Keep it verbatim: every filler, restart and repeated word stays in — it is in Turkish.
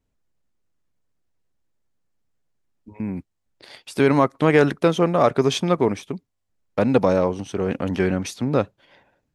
Hmm. İşte benim aklıma geldikten sonra arkadaşımla konuştum. Ben de bayağı uzun süre oyn- önce oynamıştım da.